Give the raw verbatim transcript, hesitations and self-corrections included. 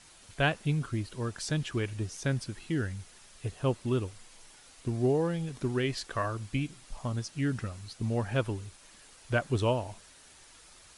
If that increased or accentuated his sense of hearing, it helped little. The roaring of the race car beat upon his eardrums the more heavily. That was all.